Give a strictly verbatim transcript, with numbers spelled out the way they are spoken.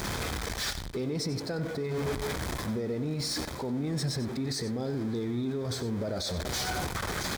En ese instante, Berenice comienza a sentirse mal debido a su embarazo.